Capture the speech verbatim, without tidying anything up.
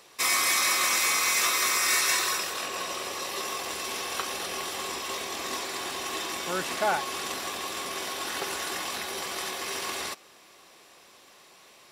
First cut.